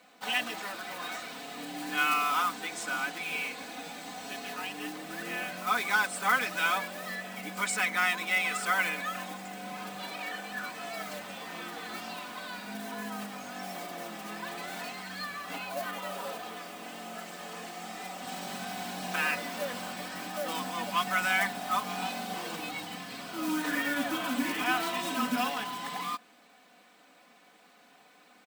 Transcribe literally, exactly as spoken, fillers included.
Can hit Trevor Norris? No, I don't think so. I think he... Did they rain it? Yeah. Oh, he got it started, though. He pushed that guy into getting it started. Bad. Little, little bumper there. Oh. Yeah, she's still going.